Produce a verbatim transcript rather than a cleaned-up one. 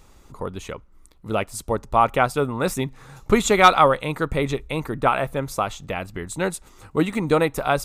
record the show. If you'd like to support the podcast other than listening, please check out our Anchor page at anchor dot f m slash dadsbeardsnerds, where you can donate to us